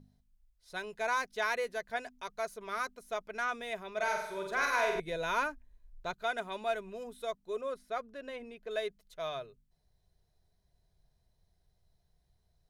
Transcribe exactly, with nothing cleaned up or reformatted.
शंकराचार्य जखन अकस्मात् सपनामे हमरा सोझाँ आबि गेलाह तखन हमर मुँहसँ कोनो शब्द नहि निकलैत छल।